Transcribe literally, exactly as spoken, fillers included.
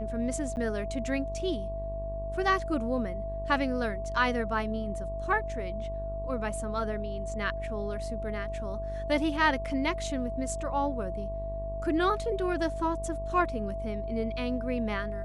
from Missus Miller to drink tea, for that good woman, having learnt, either by means of Partridge, or by some other means natural or supernatural, that he had a connection with Mister Allworthy, could not endure the thoughts of parting with him in an angry manner.